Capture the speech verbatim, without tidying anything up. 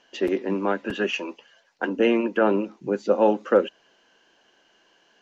in my position and being done with the whole process.